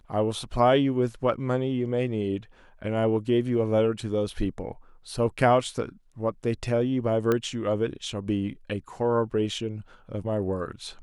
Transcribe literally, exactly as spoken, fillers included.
I will supply you with what money you may need, and I will give you a letter to those people, so couched that what they tell you by virtue of it shall be a corroboration of my words.